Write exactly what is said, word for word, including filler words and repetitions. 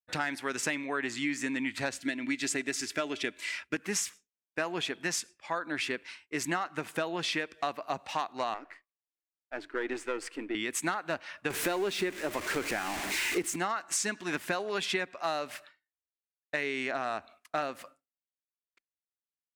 times where the same word is used in the New Testament and we just say this is fellowship. But this fellowship, this partnership is not the fellowship of a potluck, as great as those can be. It's not the, the fellowship of a cookout. It's not simply the fellowship of a uh, of